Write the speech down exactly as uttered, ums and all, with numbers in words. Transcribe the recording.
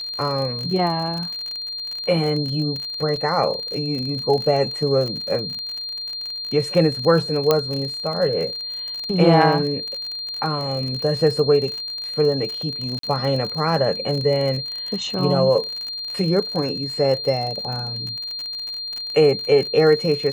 Um, yeah. And you break out. You you go back to a, a your skin is worse than it was when you started. Yeah. And um, that's just a way to for them to keep you buying a product. And then, for sure. you know, to your point, you said that um, it it irritates your